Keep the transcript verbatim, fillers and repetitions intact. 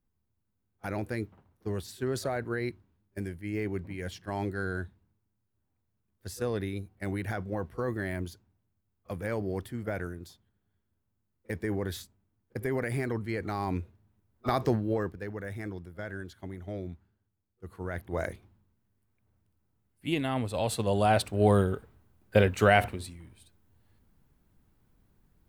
I don't think the suicide rate in the V A would be a stronger facility, and we'd have more programs available to veterans if they would have if they would have handled Vietnam, not the war, but they would have handled the veterans coming home the correct way. Vietnam was also the last war that a draft was used.